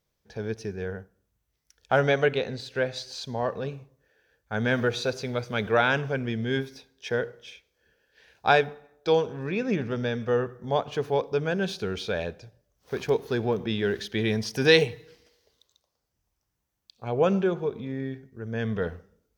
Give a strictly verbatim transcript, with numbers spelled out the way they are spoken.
activity there. I remember getting dressed smartly. I remember sitting with my gran when we moved church. I don't really remember much of what the minister said, which hopefully won't be your experience today. I wonder what you remember.